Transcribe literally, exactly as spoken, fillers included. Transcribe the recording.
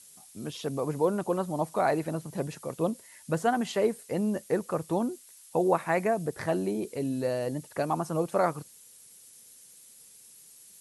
مش ب مش باقول إن كل الناس منافقة، عادي في ناس ما بتحبش الكرتون، بس أنا مش شايف إن الكرتون هو حاجة بتخلّي ال اللي أنت بتتكلم معاه مثلًا لو هو بيتفرج على كرتون